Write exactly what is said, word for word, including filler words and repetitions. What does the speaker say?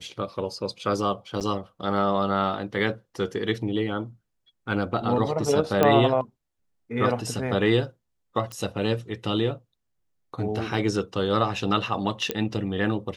مش لا خلاص خلاص مش عايز اعرف، مش عايز اعرف. انا انا انت جاي تقرفني ليه يا عم؟ انا بقى رحت مرة يا اسطى. سفريه. ايه رحت رحت فين؟ سفريه رحت سفريه في ايطاليا. كنت قول. حاجز الطياره عشان الحق ماتش انتر ميلان